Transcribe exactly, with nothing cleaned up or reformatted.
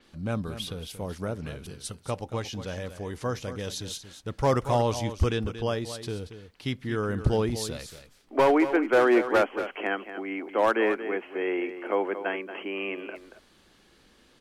members uh, as far as revenues. So a couple questions I have for you. First, I guess, is the protocols you've put into place to keep your employees safe. Well, we've been very aggressive, Kemp. We started with a COVID nineteen